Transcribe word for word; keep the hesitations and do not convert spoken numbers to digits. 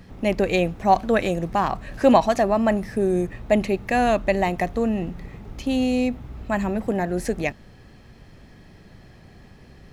ในตัวเองเพราะตัวเองหรือเปล่าคือหมอเข้าใจว่ามันคือเป็นทริกเกอร์เป็นแรงกระตุ้นที่มันทำให้คุณนัทรู้สึกอย่าง